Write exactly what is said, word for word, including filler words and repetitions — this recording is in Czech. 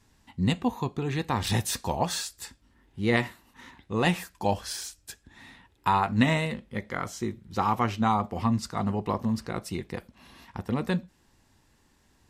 Nepochopil, že ta řeckost je lehkost a ne jakási závažná pohanská nebo platonská církev. A tenhle ten